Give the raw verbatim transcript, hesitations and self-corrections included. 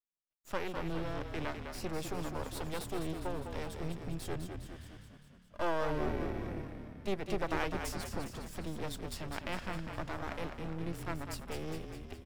forældremøder, eller situationer, hvor, som jeg stod i i går, da jeg skulle hente min søn. Og det, det var bare ikke et tidspunkt, fordi jeg skulle tage mig af ham, og der var alt muligt frem og tilbage.